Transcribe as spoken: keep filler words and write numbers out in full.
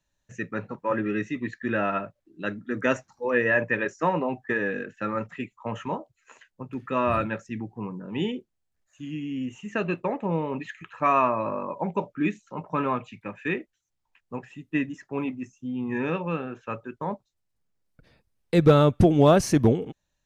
C'est maintenant par le Brésil, puisque la, la, le gastro est intéressant, donc euh, ça m'intrigue franchement. En tout cas, merci beaucoup, mon ami. Si, si ça te tente, on discutera encore plus en prenant un petit café. Donc, si tu es disponible d'ici une heure, ça te tente? Eh ben, pour moi, c'est bon.